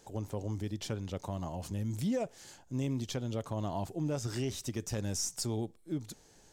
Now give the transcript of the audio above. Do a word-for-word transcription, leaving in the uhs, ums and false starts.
Grund, warum wir die Challenger Corner aufnehmen. Wir nehmen die Challenger Corner auf, um das richtige Tennis zu